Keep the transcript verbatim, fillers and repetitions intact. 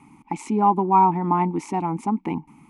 I see all the while her mind was set on something.